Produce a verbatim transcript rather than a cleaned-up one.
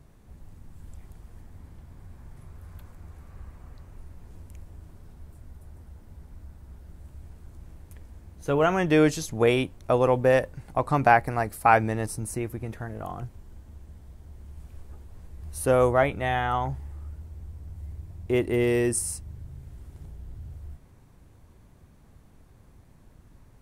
So what I'm going to do is just wait a little bit. I'll come back in like five minutes and see if we can turn it on. So right now it is